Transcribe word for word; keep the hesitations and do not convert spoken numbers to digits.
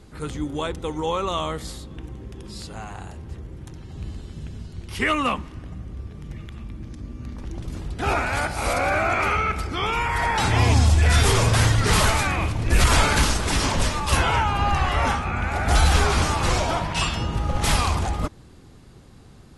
Because you wiped the royal arse. Sad. Kill them!